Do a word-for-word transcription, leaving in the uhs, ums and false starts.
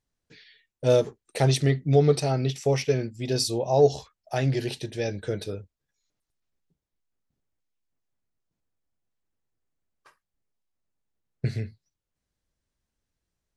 Äh, kann ich mir momentan nicht vorstellen, wie das so auch eingerichtet werden könnte. Mhm.